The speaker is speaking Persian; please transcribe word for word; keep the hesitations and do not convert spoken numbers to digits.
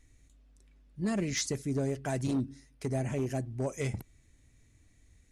نه ریش سفیدای قدیم که در حقیقت با